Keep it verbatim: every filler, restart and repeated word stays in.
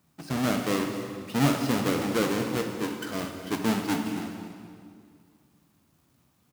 松纳州平马县的一个人口普查指定地区。